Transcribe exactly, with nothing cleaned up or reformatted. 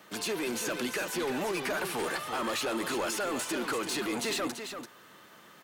W dziewięć z aplikacją Mój Carrefour, a maślany croissant tylko dziewięćdziesiąt